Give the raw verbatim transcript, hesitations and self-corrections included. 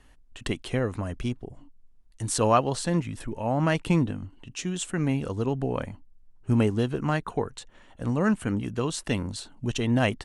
to take care of my people. And so I will send you through all my kingdom to choose for me a little boy, who may live at my court and learn from you those things which a knight